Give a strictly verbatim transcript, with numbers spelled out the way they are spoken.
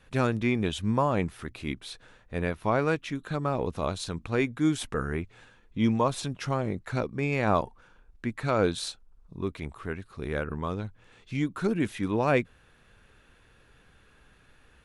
Undine is mine for keeps, and if I let you come out with us and play gooseberry, you mustn't try and cut me out, because, looking critically at her mother, you could if you like.